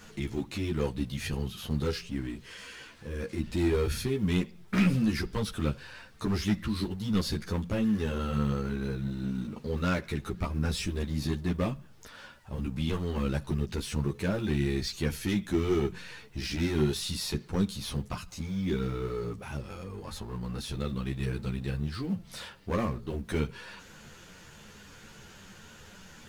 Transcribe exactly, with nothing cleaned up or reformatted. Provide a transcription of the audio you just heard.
évoqué lors des différents sondages qui avaient euh, été euh, faits, mais je pense que, là, comme je l'ai toujours dit dans cette campagne, euh, on a quelque part nationalisé le débat, en oubliant la connotation locale, et ce qui a fait que j'ai six sept points qui sont partis euh, bah, au Rassemblement national dans les, dans les derniers jours. Voilà, donc... Euh,